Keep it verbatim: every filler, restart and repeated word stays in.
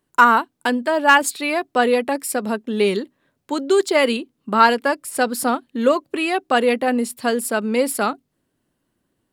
आ अन्तर्राष्ट्रीय पर्यटकसभक लेल पुद्दुचेरी भारतक सबसँ लोकप्रिय पर्यटन स्थल सबमे सँ